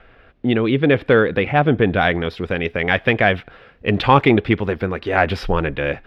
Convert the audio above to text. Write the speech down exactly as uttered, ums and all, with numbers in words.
you know, even if they're, they haven't been diagnosed with anything, I think I've, in talking to people, they've been like, yeah, I just wanted to